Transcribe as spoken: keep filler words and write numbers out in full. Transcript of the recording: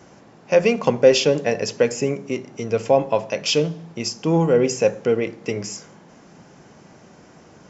Having compassion and expressing it in the form of action is two very separate things.